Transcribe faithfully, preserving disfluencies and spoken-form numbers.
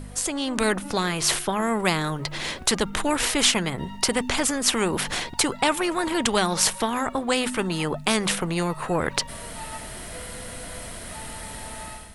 Singing bird flies far around, to the poor fisherman, to the peasant's roof, to everyone who dwells far away from you and from your court.